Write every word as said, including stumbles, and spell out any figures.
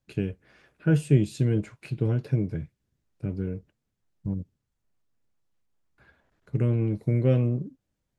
이렇게 할 수 있으면 좋기도 할 텐데 다들 어, 그런 공간